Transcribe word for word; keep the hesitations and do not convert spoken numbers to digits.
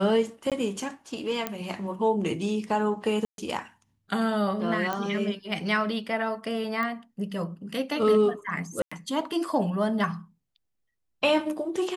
ơi, thế thì chắc chị với em phải hẹn một hôm để đi karaoke thôi chị ạ. Ờ, hôm nào Trời chị em mình ơi, hẹn nhau đi karaoke nhá. Vì kiểu cái cách đấy mà ừ, xả xả stress kinh khủng luôn nhở. em cũng thích